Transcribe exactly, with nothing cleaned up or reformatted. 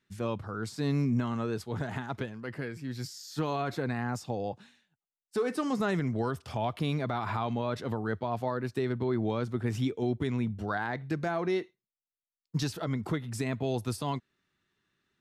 the person, none of this would have happened because he was just such an asshole. So it's almost not even worth talking about how much of a ripoff artist David Bowie was because he openly bragged about it. Just, I mean, quick examples. The song